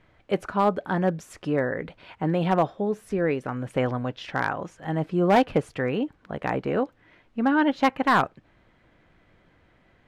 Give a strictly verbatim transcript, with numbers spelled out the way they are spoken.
It's called Unobscured, and they have a whole series on the Salem witch trials. And if you like history, like I do, you might want to check it out.